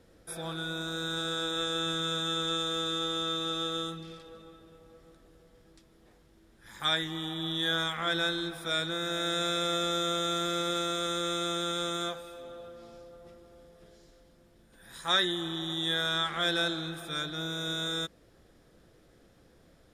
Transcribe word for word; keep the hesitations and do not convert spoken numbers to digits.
حي على الفلاح حي على الفلاح.